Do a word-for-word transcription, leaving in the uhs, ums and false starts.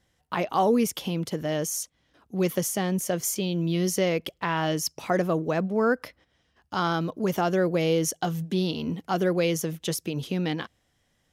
I always came to this with a sense of seeing music as part of a web work um, with other ways of being, other ways of just being human.